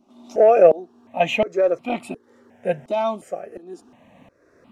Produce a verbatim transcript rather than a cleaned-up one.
foil. I showed you how to fix it. The downside in this